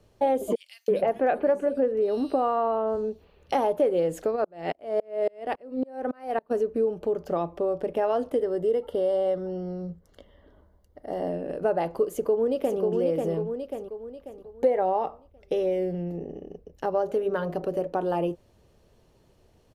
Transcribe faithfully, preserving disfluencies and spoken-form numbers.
Eh sì, è, è pro- proprio così, un po'. Eh, tedesco, vabbè. eh, Era, il mio ormai era quasi più un purtroppo, perché a volte devo dire che. mh, eh, vabbè, co- si comunica in inglese, però ehm, a volte mi manca poter parlare